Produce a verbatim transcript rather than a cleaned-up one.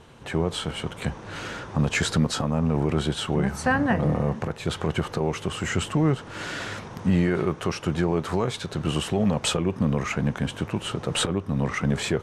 Мотивация все-таки, она чисто эмоционально выразить свой э, протест против того, что существует. И то, что делает власть, это, безусловно, абсолютное нарушение Конституции, это абсолютное нарушение всех